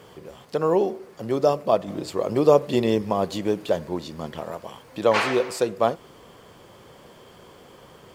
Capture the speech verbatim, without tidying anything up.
ကျွန်တော်တို့အမျိုးသားပါတီပဲဆိုတော့အမျိုးသားပြည်နယ်မှာကြီးပဲပြိုင်ဖို့ကြီးမှန်းထားတာပါပြည်တော်စုရဲ့အစိတ်ပိုင်း